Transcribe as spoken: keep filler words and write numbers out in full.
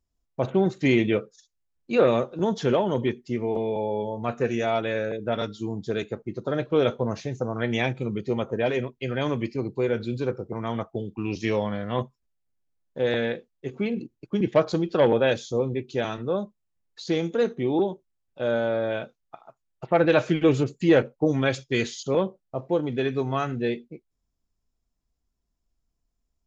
Faccio un figlio. Io non ce l'ho un obiettivo materiale da raggiungere, capito? Tranne quello della conoscenza, ma non è neanche un obiettivo materiale e non e non è un obiettivo che puoi raggiungere perché non ha una conclusione, no? Eh, e quindi, e quindi faccio, mi trovo adesso, invecchiando, sempre più eh, a a fare della filosofia con me stesso, a pormi delle domande.